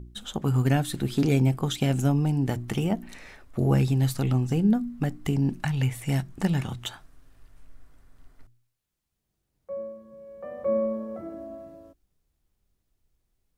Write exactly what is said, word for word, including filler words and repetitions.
από ηχογράφηση του χίλια εννιακόσια εβδομήντα τρία που έγινε στο Λονδίνο με την Αλήθεια Ντελαρότσα.